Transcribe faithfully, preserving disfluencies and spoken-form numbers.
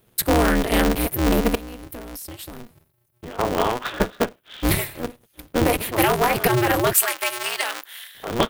scorned, and maybe they need to throw a snitch line. Oh, well. they, they don't like them, but it looks like they need them.